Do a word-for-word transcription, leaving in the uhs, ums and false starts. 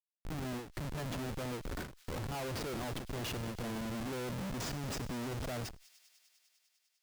you know, contention about how a certain altercation went down, where there seems to be, in fact,